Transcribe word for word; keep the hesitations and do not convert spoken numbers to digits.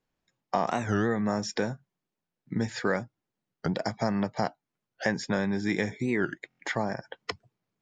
are Ahura Mazda, Mithra, and Apam Napat, hence known as the Etheric Triad.